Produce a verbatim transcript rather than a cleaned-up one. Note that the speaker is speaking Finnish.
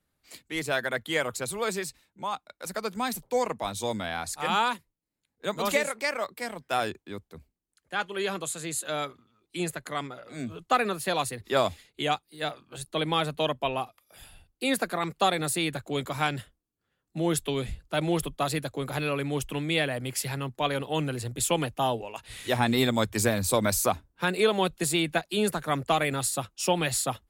biisin aikana kierroksia. Sulla oli siis, ma, sä katsoit Maista Torpan somea äsken. Äh? No, no, kerro, siis, kerro, kerro tää juttu. Tää tuli ihan tossa siis äh, Instagram-tarinoita mm. selasin. Joo. Ja, ja sitten oli Maisa Torpalla Instagram-tarina siitä, kuinka hän muistui, tai muistuttaa siitä, kuinka hänelle oli muistunut mieleen, miksi hän on paljon onnellisempi sometauolla. Ja hän ilmoitti sen somessa. Hän ilmoitti siitä Instagram-tarinassa somessa